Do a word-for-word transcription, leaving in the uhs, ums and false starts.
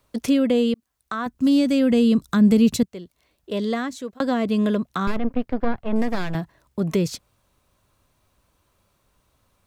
വിശുദ്ധിയുടെയും ആത്മീയതയുടെയും അന്തരീക്ഷത്തിൽ എല്ലാ ശുഭകാര്യങ്ങളും ആരംഭിക്കുക എന്നതാണ് ഉദ്ദേശ്യം.